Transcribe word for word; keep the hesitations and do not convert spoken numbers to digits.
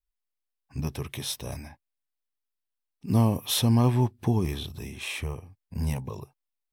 до Туркестана. Но самого поезда еще не было.